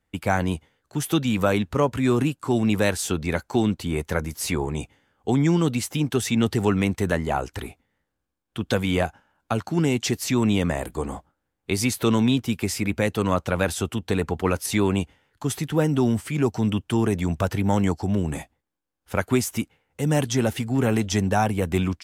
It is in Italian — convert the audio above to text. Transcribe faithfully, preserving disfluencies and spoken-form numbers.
cani custodiva il proprio ricco universo di racconti e tradizioni, ognuno distintosi notevolmente dagli altri. Tuttavia, alcune eccezioni emergono. Esistono miti che si ripetono attraverso tutte le popolazioni, costituendo un filo conduttore di un patrimonio comune. Fra questi emerge la figura leggendaria dell'uccello